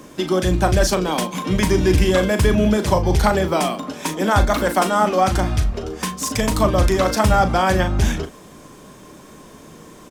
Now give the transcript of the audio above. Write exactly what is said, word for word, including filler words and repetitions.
He got international. Mbidu ligi emebe mume kobo carnival. Ina agape fanalo aka. Skin color ge ochana banya.